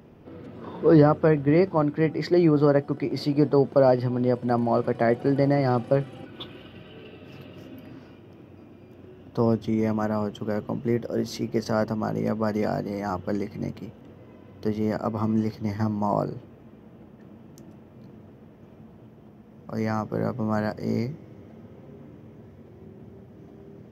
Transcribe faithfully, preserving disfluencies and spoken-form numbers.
और यहाँ पर ग्रे कॉन्क्रीट इसलिए यूज़ हो रहा है क्योंकि इसी के तो ऊपर आज हमने अपना मॉल का टाइटल देना है यहाँ पर। तो जी ये हमारा हो चुका है कंप्लीट और इसी के साथ हमारी अब बारी आ रही है यहाँ पर लिखने की। तो ये अब हम लिखने हैं मॉल और यहाँ पर अब हमारा ए